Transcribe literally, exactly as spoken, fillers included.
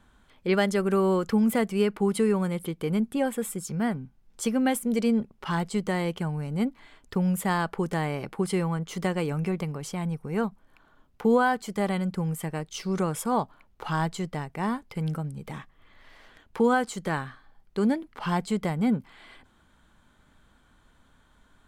일반적으로 동사 뒤에 보조 용언을 쓸 때는 띄어서 쓰지만 지금 말씀드린 봐주다의 경우에는 동사 보다에 보조 용언 주다가 연결된 것이 아니고요. 보아주다라는 동사가 줄어서 봐주다가 된 겁니다. 보아주다 또는 봐주다는